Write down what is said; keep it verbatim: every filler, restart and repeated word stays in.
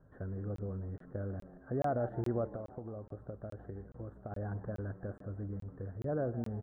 igazolni is kellett. A járási hivatal foglalkoztatási osztályán kellett ezt az igényt jelezni,